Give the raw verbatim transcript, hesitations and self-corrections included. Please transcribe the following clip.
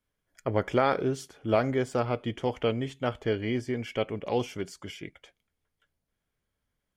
Aber klar ist, Langgässer hat die Tochter nicht nach Theresienstadt und Auschwitz geschickt.